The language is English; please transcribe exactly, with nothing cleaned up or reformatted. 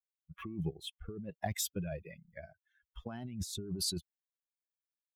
approvals, permit expediting, uh, planning services